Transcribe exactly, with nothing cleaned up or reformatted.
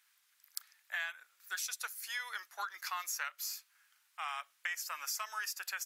And there's just a few important concepts uh, based on the summary statistics